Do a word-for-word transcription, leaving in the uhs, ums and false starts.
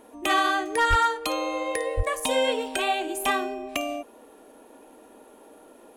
並んだ水平線